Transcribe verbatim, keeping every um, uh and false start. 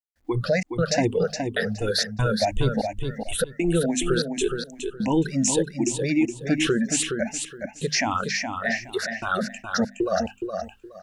We place on a table, a table, and those by people, by people. If a finger was presented, a bold insect would immediately protrude its stress, a charge, and if found, drop blood.